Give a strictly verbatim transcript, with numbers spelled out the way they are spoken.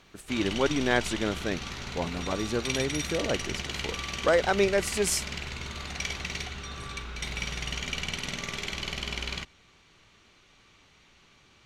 feet, and what are you naturally going to think? Well, nobody's ever made me feel like this before, right? I mean, that's just...